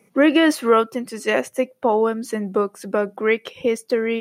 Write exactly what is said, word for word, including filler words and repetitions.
Regius wrote enthusiastic poems and books about Greek history